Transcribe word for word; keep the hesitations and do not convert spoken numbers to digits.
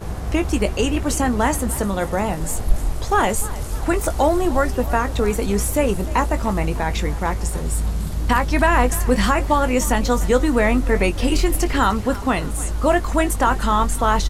fifty to eighty percent less than similar brands. Plus, Quince only works with factories that use safe and ethical manufacturing practices. Pack your bags with high-quality essentials you'll be wearing for vacations to come with Quince. Go to quince.com slash